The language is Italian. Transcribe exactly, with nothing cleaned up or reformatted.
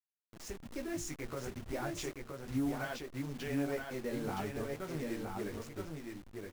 Se ti chiedessi che cosa ti piace, che cosa ti di, una, piace di un genere e dell'altro, che cosa mi devi dire?